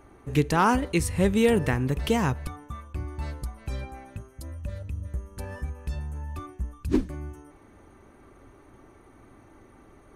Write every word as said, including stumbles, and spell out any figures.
Guitar is heavier than the cap.